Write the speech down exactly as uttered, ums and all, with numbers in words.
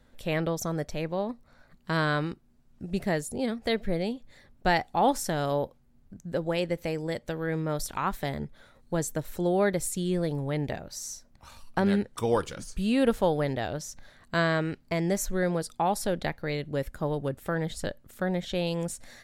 candles on the table um, because, you know, they're pretty. But also the way that they lit the room most often was the floor to ceiling windows. Oh, um, they're gorgeous. Beautiful windows. Um, and this room was also decorated with koa wood furnish- furnishings,